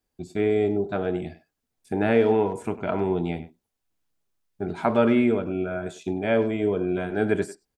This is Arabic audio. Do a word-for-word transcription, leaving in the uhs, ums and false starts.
ألفين وثمانية في نهائي أمم أفريقيا عموما يعني. الحضري ولا الشناوي ولا نادر